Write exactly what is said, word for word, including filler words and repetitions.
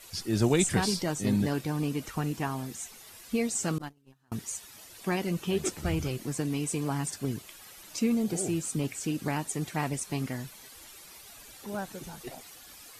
is a waitress. Scotty doesn't know donated twenty dollars. Here's some money, you humps. Fred and Kate's playdate was amazing last week. Tune in to oh. see snakes eat rats and Travis finger. We'll have to talk about it.